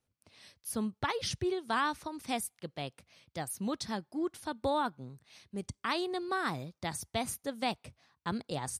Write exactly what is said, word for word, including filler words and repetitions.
Zum Beispiel war vom Festgebäck das Mutter gut verborgen, mit einem Mal das Beste weg am ersten